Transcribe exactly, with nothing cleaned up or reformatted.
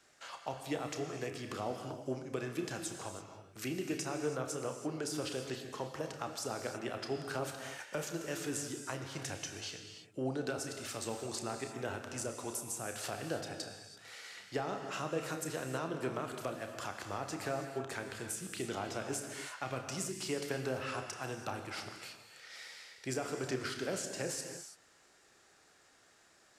Ob wir Atomenergie brauchen, um über den Winter zu kommen. Wenige Tage nach seiner unmissverständlichen Komplettabsage an die Atomkraft öffnet er für sie ein Hintertürchen, ohne dass sich die Versorgungslage innerhalb dieser kurzen Zeit verändert hätte. Ja, Habeck hat sich einen Namen gemacht, weil er Pragmatiker und kein Prinzipienreiter ist, aber diese Kehrtwende hat einen Beigeschmack. Die Sache mit dem Stresstest